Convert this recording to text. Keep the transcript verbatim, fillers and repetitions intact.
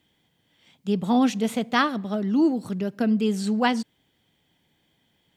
Des branches de cet arbre, lourdes comme des oiseaux,